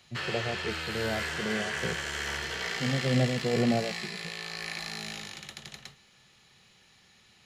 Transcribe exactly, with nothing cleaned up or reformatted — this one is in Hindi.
थोड़ा सा पेज छोड़ो आप छोड़ो यहाँ पे कहीं ना कहीं ना कहीं प्रॉब्लम आ जाती है।